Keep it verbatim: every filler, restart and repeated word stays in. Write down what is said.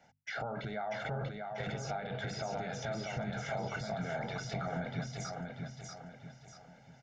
Shortly after, they decided to sell the establishment to focus on their artistic commitments.